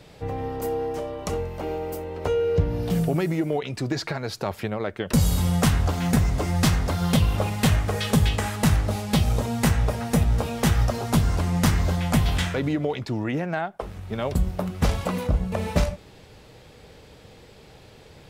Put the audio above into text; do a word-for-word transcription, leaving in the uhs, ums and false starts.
Or maybe you're more into this kind of stuff, you know, like a... Maybe you're more into Rihanna, you know.